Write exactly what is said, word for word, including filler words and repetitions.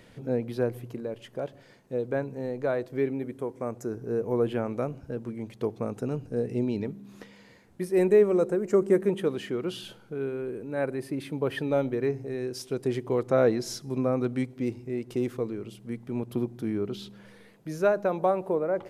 güzel fikirler çıkar. Ben gayet verimli bir toplantı olacağından bugünkü toplantının eminim. Biz Endeavor'la tabii çok yakın çalışıyoruz. Neredeyse işin başından beri stratejik ortağıyız. Bundan da büyük bir keyif alıyoruz, büyük bir mutluluk duyuyoruz. Biz zaten banka olarak